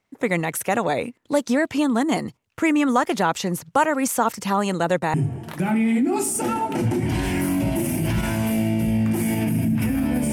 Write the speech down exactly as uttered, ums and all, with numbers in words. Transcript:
for your next getaway, like European linen, premium luggage options, buttery soft Italian leather bag.